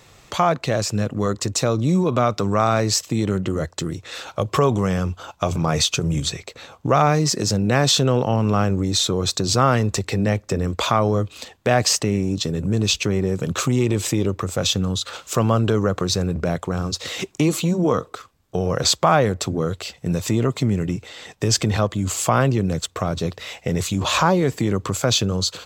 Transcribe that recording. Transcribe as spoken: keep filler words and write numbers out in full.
podcast network to tell you about the Rise Theater Directory, a program of Maestro Music. Rise is a national online resource designed to connect and empower backstage and administrative and creative theater professionals from underrepresented backgrounds. If you work or aspire to work in the theater community, this can help you find your next project. And if you hire theater professionals,